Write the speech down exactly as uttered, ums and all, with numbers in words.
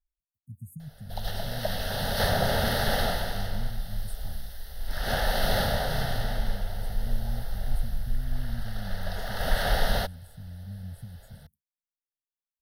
But the fact that